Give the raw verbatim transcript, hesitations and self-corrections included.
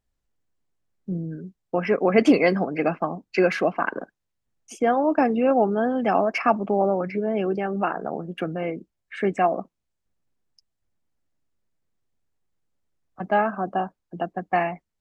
嗯，我是我是挺认同这个方这个说法的。行，我感觉我们聊的差不多了，我这边也有点晚了，我就准备睡觉了。好的，好的，好的，拜拜。